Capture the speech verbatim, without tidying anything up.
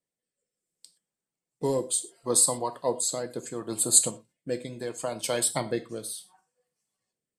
Burghs were somewhat outside the feudal system, making their franchise ambiguous.